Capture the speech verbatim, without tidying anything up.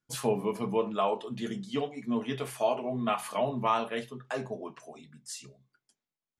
Vorwürfe wurden laut und die Regierung ignorierte Forderungen nach Frauenwahlrecht und Alkoholprohibition.